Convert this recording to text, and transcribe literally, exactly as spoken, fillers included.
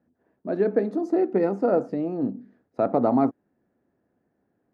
Mas de repente, não sei, pensa assim, sabe, para dar uma